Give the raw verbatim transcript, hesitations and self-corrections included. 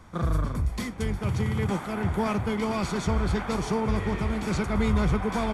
Intenta Chile buscar el cuarto y lo hace sobre el sector zurdo. Justamente ese camino es ocupado